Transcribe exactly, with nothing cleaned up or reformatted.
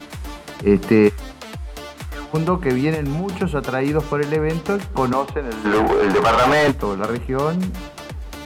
Este, segundo, que vienen muchos atraídos por el evento, conocen el, el departamento o la región